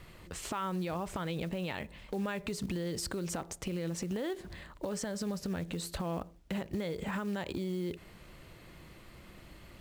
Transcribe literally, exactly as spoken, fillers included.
fan, jag har fan inga pengar. Och Marcus blir skuldsatt till hela sitt liv. Och sen så måste Marcus ta, nej, hamna i